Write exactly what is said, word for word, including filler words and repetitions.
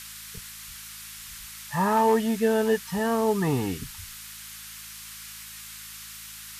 How are you gonna tell me?